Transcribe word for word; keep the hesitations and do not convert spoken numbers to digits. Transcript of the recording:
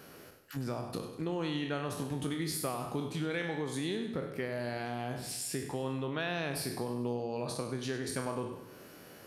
Esatto. Noi dal nostro punto di vista continueremo così perché secondo me, secondo la strategia che stiamo adott